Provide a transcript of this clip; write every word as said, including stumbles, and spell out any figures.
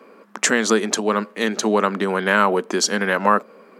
translate into what I'm into what I'm doing now with this internet marketing.